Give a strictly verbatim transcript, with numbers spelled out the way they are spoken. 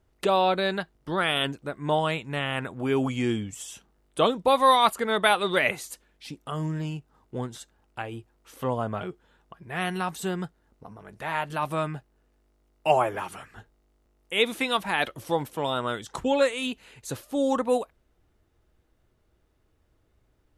garden brand that my nan will use. Don't bother asking her about the rest. She only wants a Flymo. My nan loves them. My mum and dad love them. I love them. Everything I've had from Flymo is quality, it's affordable.